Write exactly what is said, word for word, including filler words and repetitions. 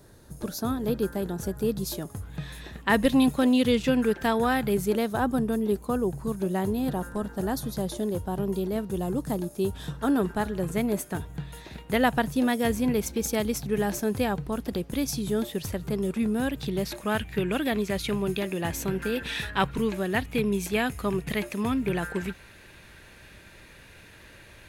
pour cent. Les détails dans cette édition. À Birnin-Konni, région de Tawa, des élèves abandonnent l'école au cours de l'année, rapporte l'association des parents d'élèves de la localité. On en parle dans un instant. Dans la partie magazine, les spécialistes de la santé apportent des précisions sur certaines rumeurs qui laissent croire que l'Organisation mondiale de la santé approuve l'artémisia comme traitement de la covid